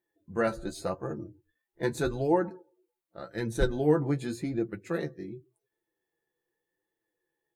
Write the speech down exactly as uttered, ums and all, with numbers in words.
breast at supper, and said, Lord, uh, and said, Lord, which is he that betrayeth thee?